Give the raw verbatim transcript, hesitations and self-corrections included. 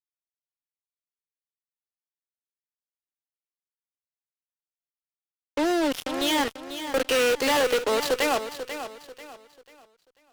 Uh, genial, porque claro, tipo, yo tengo, yo tengo, yo tengo, yo tengo.